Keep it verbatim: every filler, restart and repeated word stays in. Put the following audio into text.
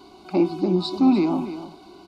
Paved in Studio.